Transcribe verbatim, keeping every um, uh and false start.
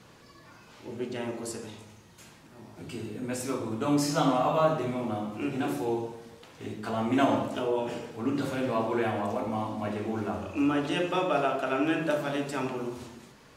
Obedjan ko sebe. OK, merci beaucoup. Donc si ça n'a pas de nom là, il faut kalamina o. Olu tafale do abolo ya wa ma majebol la. Majeba bala kalamna tafale tambolo.